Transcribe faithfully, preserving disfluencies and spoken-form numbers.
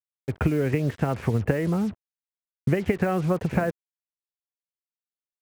De kleur ring staat voor een thema. Weet jij trouwens wat de vijf